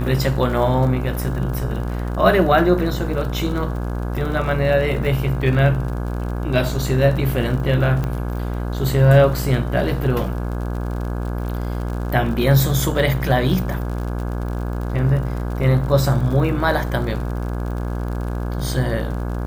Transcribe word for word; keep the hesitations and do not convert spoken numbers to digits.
brecha económica, etcétera, etcétera. Ahora igual yo pienso que los chinos tienen una manera de, de gestionar la sociedad diferente a las sociedades occidentales, pero también son súper esclavistas, ¿entiendes? Tienen cosas muy malas también. Entonces